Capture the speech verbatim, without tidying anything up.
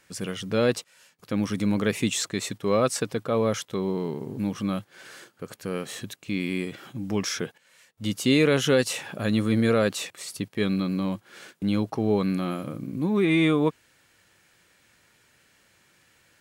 возрождать. К тому же демографическая ситуация такова, что нужно как-то все-таки больше детей рожать, а не вымирать постепенно, но неуклонно. Ну и